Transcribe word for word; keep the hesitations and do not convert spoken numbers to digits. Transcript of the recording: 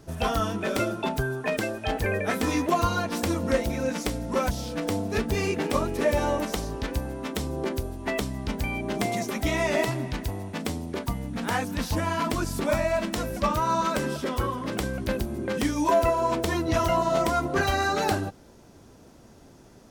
thunder. As we watch the regulars rush the big hotels, we kissed again as the shower swept the Florida shore. You open your umbrella